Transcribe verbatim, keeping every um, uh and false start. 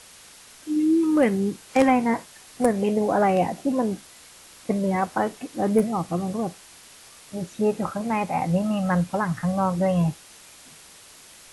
เหมือนอะไรนะเหมือนเมนูอะไรอะที่มันเป็นเนื้อปะแล้วดึงออกแล้วมันก็แบบมีชีสอยู่ข้างในแต่อันนี้มีมันฝรั่งข้างนอกด้วยไง